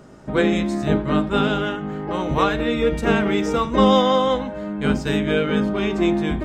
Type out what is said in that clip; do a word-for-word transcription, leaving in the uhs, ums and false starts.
Wait, dear brother, oh why do you tarry so long? Your Savior is waiting to